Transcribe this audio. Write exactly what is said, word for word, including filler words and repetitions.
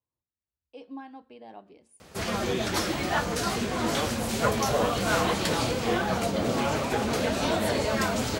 it might not be that obvious.